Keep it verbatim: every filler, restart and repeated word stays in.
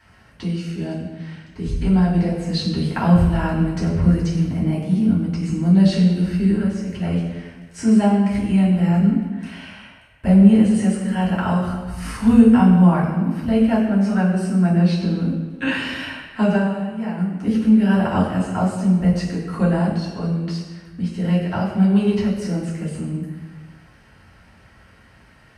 durchführen, dich immer wieder zwischendurch aufladen mit der positiven Energie und mit diesem wunderschönen Gefühl, was wir gleich zusammen kreieren werden. Bei mir ist es jetzt gerade auch früh am Morgen, vielleicht hört man es noch ein bisschen meiner Stimme, aber ja, ich bin gerade auch erst aus dem Bett gekullert und mich direkt auf mein Meditationskissen